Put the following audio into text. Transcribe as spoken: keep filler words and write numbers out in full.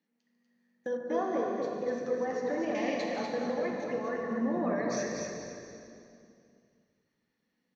The village is the western edge of the North Fork Moors.